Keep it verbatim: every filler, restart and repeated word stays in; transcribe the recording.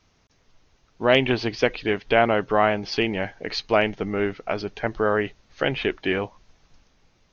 Rangers executive Dan O'Brien Senior explained the move as a temporary "friendship deal".